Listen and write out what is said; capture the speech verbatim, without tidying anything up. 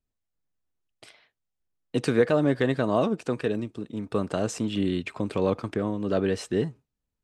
E tu viu aquela mecânica nova que estão querendo impl- implantar, assim, de, de controlar o campeão no W S D?